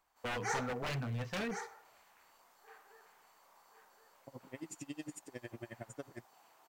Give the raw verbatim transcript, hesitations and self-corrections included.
Por, por lo bueno, ¿ya sabes? Ok, sí, este, me dejaste